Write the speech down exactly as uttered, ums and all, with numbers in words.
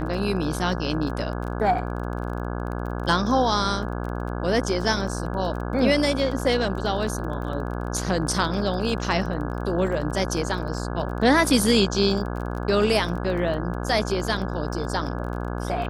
跟玉米是要给你的。对。然后啊，我在结账的时候，嗯、因为那间 seven 不知道为什么很常容易排很多人在结账的时候，可是他其实已经有两个人在结账口结账了。谁？